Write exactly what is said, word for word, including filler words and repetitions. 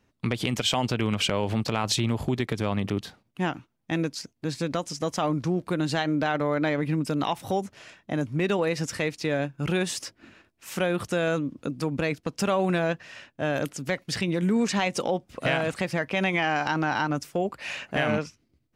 een beetje interessant te doen of zo. Of om te laten zien hoe goed ik het wel niet doe. Ja, en het, dus de, dat, is, dat zou een doel kunnen zijn. Daardoor, nou ja, wat je noemt een afgod. En het middel is, het geeft je rust, vreugde, het doorbreekt patronen. Uh, het wekt misschien jaloersheid op. Ja. Uh, het geeft herkenning aan, aan het volk. Uh, ja.